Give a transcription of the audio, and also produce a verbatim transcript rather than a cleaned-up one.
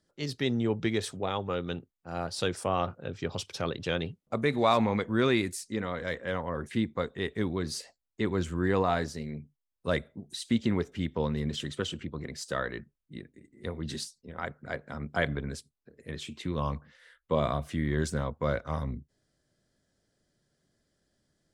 has been your biggest wow moment uh, so far of your hospitality journey? A big wow moment, really, it's, you know, I, I don't want to repeat, but it, it was, it was realizing, like, speaking with people in the industry, especially people getting started, you, you know, we just, you know, I, I, I'm, I haven't been in this industry too long, but a few years now, but, um,